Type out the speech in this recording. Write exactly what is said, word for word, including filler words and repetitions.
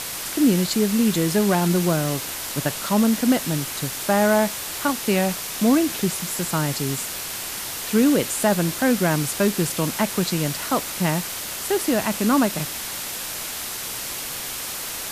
community of leaders around the world with a common commitment to fairer, healthier, more inclusive societies. Through its seven programs focused on equity and healthcare, socioeconomic